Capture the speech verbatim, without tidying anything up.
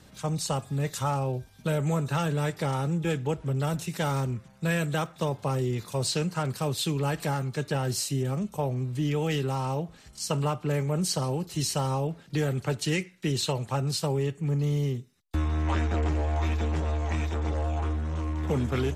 คำศัพท์ในข่าวและม่วนท้ายรายการด้วยบทบรรณาธิการในอันดับต่อไปขอเชิญท่านเข้าสู่รายการกระจายเสียงของ วี โอ เอ ลาวสำหรับแรงวันเสาร์ที่ยี่สิบเดือนพฤศจิกายนปีสองพันยี่สิบเอ็ดมื้อนี้ผลผลิต